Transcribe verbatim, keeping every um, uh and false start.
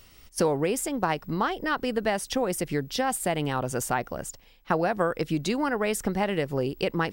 So a racing bike might not be the best choice if you're just setting out as a cyclist. However, if you do want to race competitively, it might